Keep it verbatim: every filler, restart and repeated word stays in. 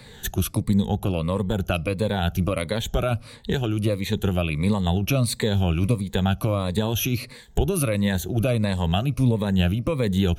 Skupinu okolo Norberta Bedera a Tibora Gašpara jeho ľudia vyšetrovali Milana Lučanského, Ľudovíta Makova a ďalších. Podozrenia z údajného manipulovania výpovedí o